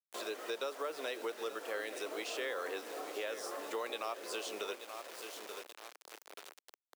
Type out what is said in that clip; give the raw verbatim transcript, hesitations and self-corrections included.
that, that does resonate with libertarians that we share. His, he has joined in opposition to the in opposition to the